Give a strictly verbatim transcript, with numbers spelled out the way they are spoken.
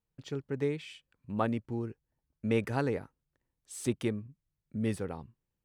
Arunachal Pradesh, Manipur, Meghalaya, Sikkim, Mizoram.